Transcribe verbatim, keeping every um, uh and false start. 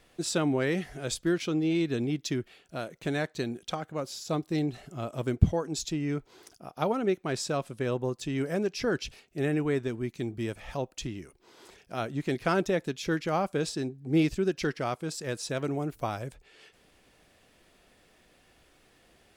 in some way, a spiritual need, a need to uh, connect and talk about something uh, of importance to you, uh, I want to make myself available to you and the church in any way that we can be of help to you. Uh, you can contact the church office and me through the church office at seven one five,